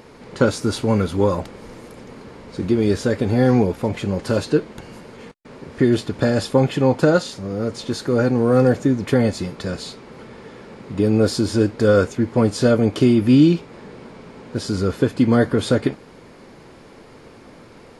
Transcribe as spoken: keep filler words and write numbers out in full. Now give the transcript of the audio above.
test this one as well. So give me a second here and we'll functional test it. It appears to pass functional test. Let's just go ahead and run her through the transient test. Again, this is at uh, three point seven K V. This is a fifty microsecond.